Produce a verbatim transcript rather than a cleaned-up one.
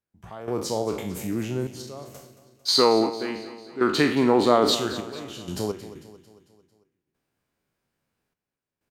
pilots all the confusion and stuff. So they, they're taking those out of circulation until they